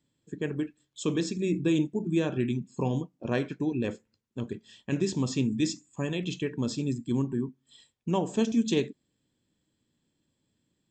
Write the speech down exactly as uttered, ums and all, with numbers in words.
significant bit. So basically the input we are reading from right to left. Okay, and this machine, this finite state machine is given to you. Now first you check